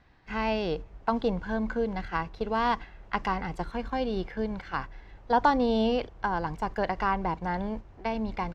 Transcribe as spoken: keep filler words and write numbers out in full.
ให้ต้องกินเพิ่มขึ้นนะคะคิดว่าอาการอาจจะค่อยๆดีขึ้นค่ะแล้วตอนนี้หลังจากเกิดอาการแบบนั้นได้มีการ